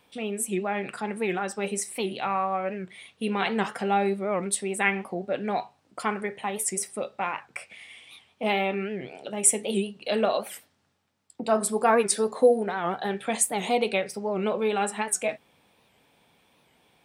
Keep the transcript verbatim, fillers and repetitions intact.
means he won't kind of realise where his feet are, and he might knuckle over onto his ankle but not kind of replace his foot back. Um, they said that he, a lot of dogs will go into a corner and press their head against the wall and not realise how to get